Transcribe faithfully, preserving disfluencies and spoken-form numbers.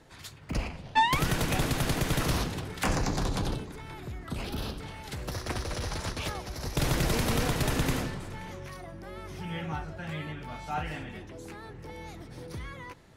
Net मार सकता है, नेट नहीं मेरे पास, सारे डैमेज है।